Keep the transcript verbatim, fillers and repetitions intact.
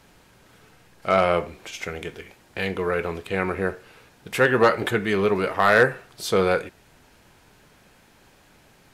Um, just trying to get the angle right on the camera here. The trigger button could be a little bit higher so that